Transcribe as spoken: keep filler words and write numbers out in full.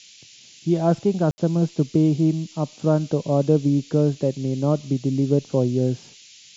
He asking customers to pay him upfront to order vehicles that may not be delivered for years